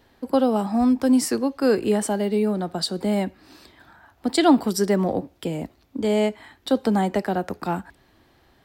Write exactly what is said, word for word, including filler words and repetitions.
ところは本当にすごく癒されるような場所で、もちろん子連れも OK で、ちょっと泣いたからとか